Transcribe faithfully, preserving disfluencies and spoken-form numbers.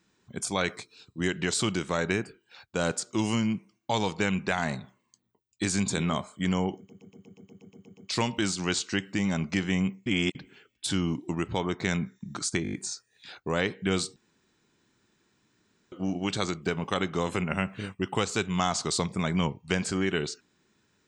It's like we're they're so divided that even all of them dying isn't enough. You know, Trump is restricting and giving aid to Republican states, right? There's which has a Democratic governor, yeah. requested masks or something like, no, ventilators.